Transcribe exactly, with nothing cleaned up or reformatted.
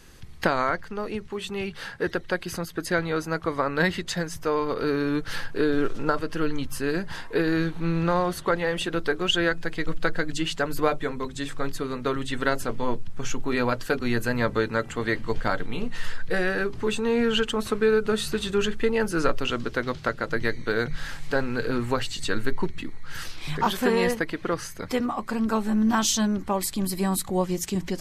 Tak, no i później te ptaki są specjalnie oznakowane i często y, y, nawet rolnicy y, no, skłaniają się do tego, że jak takiego ptaka gdzieś tam złapią, bo gdzieś w końcu do ludzi wraca, bo poszukuje łatwego jedzenia, bo jednak człowiek go karmi, y, później życzą sobie dosyć dużych pieniędzy za to, żeby tego ptaka tak jakby ten właściciel wykupił. Także to nie jest takie proste. W tym okręgowym naszym Polskim Związku Łowieckim w Piotrkowie